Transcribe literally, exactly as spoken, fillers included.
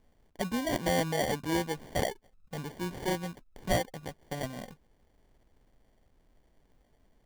I do not know my ideas of Set, and the sea servant Set of the Fairness.